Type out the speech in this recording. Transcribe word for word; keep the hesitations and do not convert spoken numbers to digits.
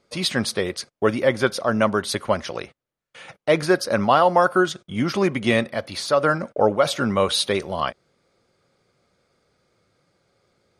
eastern states where the exits are numbered sequentially. Exits and mile markers usually begin at the southern or westernmost state line.